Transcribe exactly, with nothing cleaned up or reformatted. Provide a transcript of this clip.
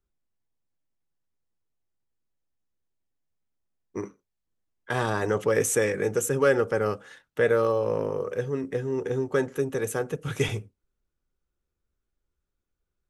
Mm. Ah, no puede ser. Entonces, bueno, pero, pero es un, es un, es un cuento interesante porque